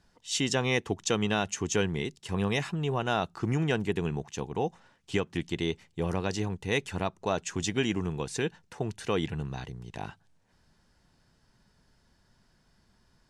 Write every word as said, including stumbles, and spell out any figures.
시장의 독점이나 조절 및 경영의 합리화나 금융 연계 등을 목적으로 기업들끼리 여러 가지 형태의 결합과 조직을 이루는 것을 통틀어 이루는 말입니다.